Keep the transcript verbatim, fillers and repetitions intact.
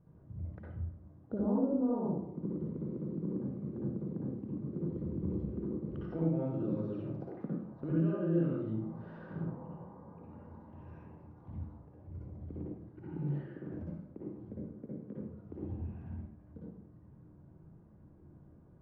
Grandement. Je comprends cette sensation. Ça m'est déjà arrivé lundi.